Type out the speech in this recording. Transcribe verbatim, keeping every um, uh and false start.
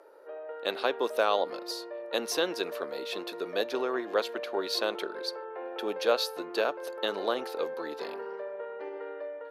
and hypothalamus, and sends information to the medullary respiratory centers to adjust the depth and length of breathing.